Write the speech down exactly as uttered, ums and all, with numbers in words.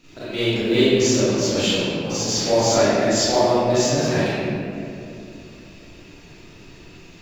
that made the baby so special was his foresight and spot-on business acumen.